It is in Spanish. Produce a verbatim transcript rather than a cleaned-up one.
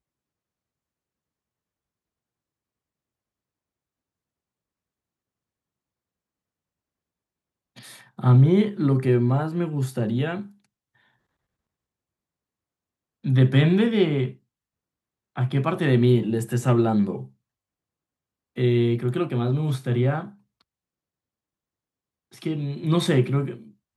A mí lo que más me gustaría depende de a qué parte de mí le estés hablando. Eh, creo que lo que más me gustaría es que, no sé, creo que